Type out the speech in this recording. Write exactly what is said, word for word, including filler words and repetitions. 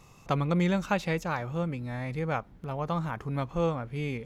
แต่มันก็มีเรื่องค่าใช้จ่ายเพิ่มอีกไงที่แบบเราก็ต้องหาทุนมาเพิ่มอ่ะพี่